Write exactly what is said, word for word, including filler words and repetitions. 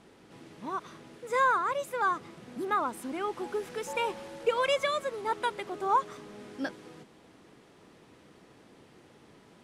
あ、じゃあアリスは今はそれを克服して料理上手になったってこと？ま